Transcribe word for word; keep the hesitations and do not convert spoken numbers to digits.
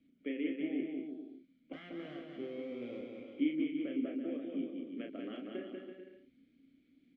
περίπου πάνω από ήδη πεντακόσιοι μετανάστες